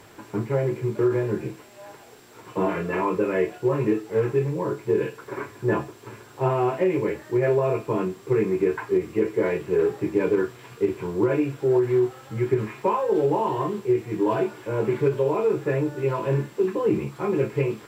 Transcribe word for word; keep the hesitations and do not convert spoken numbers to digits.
I'm trying to conserve energy. Uh, now that I explained it, it didn't work, did it? No. Uh, anyway, we had a lot of fun putting the gift, the gift guide to, together. It's ready for you. You can follow along if you'd like, uh, because a lot of the things, you know, and believe me, I'm going to paint